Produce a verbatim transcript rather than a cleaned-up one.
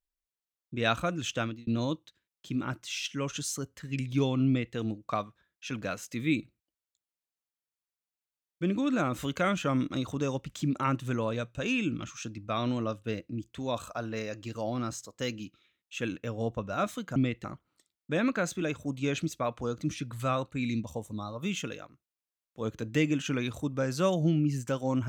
ביחד לשתי המדינות כמעט שלושה עשר טריליון מטר מורכב של גז טבעי. בניגוד לאפריקה, שם האיחוד האירופי כמעט ולא היה פעיל, משהו שדיברנו עליו בניתוח על הגירעון האסטרטגי של אירופה באפריקה, מטה. בעמק הכספי לאיחוד יש מספר פרויקטים שכבר פעילים בחוף המערבי של הים. פרויקט הדגל של האיחוד באזור הוא מסדרון